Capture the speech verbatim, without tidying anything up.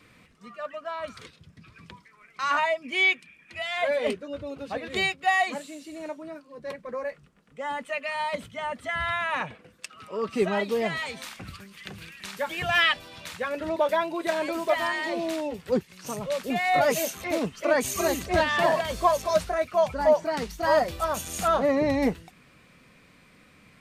Jik apa guys? A M Jik. Hey, tunggu tunggu tunggu. Ambil Jik guys. Mari sini sini anak punya tarik padore. Gacha guys, gacha. Oke, mari gue ya. Kilat. Jangan dulu baganggu, jangan dulu baganggu. Wih, salah. Okay. Uh, strike, uh, strike, strike, strike. Kok, kok strike kok. Strike, strike, strike. Ah, ah. Eh, eh, eh.